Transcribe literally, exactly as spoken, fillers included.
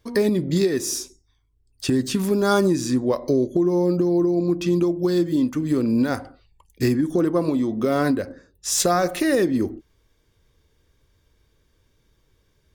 N B S kye kivunaanyizibwa okulondoola omutindo gw'ebintu byonna ebikolebwa mu Uganda, saako ebyo